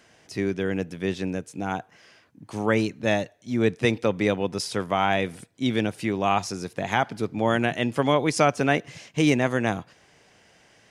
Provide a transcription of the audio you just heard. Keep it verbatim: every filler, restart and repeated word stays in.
too. They're in a division that's not great, that you would think they'll be able to survive even a few losses if that happens with Moore. And, and from what we saw tonight, hey, you never know.